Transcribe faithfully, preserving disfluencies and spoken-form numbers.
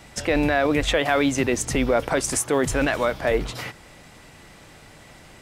And uh, we're going to show you how easy it is to uh, post a story to the network page.